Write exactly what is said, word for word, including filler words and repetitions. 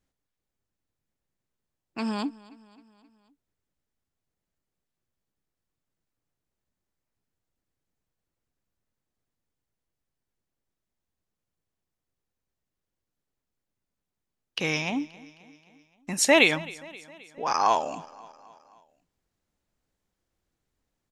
Ujú. ¿Qué? ¿En serio? Wow.